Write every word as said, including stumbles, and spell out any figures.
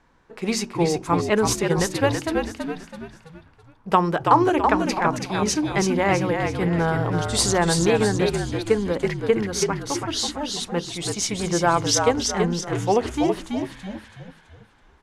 risico, risico van ernstige netwerken, dan de andere kant gaat kiezen. En hier eigenlijk, in, uh, ondertussen zijn er negenendertig erkende, erkende slachtoffers, dus met justitie die de daders kent en vervolgd heeft.